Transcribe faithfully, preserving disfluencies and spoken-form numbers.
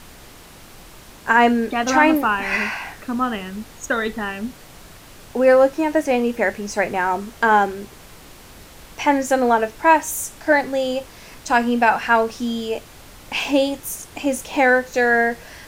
I'm Gather trying... on the fire. Come on in. Story time. We're looking at this Vanity Fair piece right now. Um, Penn has done a lot of press currently talking about how he hates his character